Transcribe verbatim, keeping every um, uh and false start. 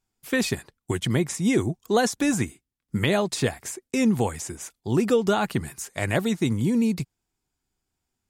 efficient, which makes you less busy. Mail checks, invoices, legal documents, and everything you need to